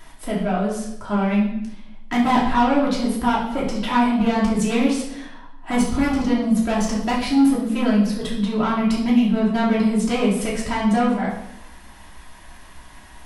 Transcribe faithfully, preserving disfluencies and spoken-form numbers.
said Rose, colouring, and that power which has thought fit to try him beyond his years has planted in his breast affections and feelings which would do honour to many who have numbered his days six times over.